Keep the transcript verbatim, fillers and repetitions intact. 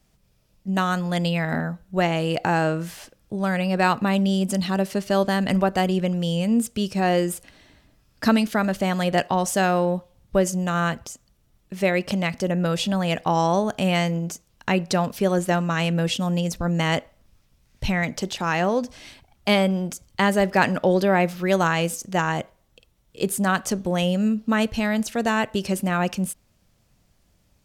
non-linear way of learning about my needs and how to fulfill them and what that even means, because coming from a family that also was not very connected emotionally at all, and I don't feel as though my emotional needs were met parent to child. And as I've gotten older, I've realized that it's not to blame my parents for that, because now I can